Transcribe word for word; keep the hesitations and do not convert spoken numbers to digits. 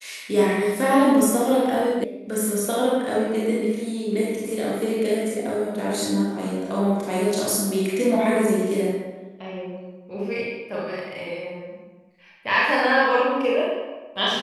يعني فعلًا باستغرب أوي بج بس باستغرب أوي بجد إن في ولاد كتير أو في رجالة كتير أوي ما بتعرفش إنها تعيّط أو ما بتعيّطش أصلًا، بيكتموا حاجة زي كده. أيوه، وفي طب آآ أنتِ عارفة إن أنا برضه كده، عشان